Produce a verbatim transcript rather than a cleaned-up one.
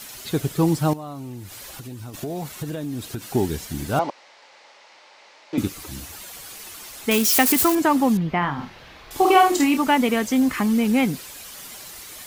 시각 교통 상황 확인하고 헤드라인 뉴스 듣고 오겠습니다. 네, 이 시각 교통정보입니다. 폭염주의보가 내려진 강릉은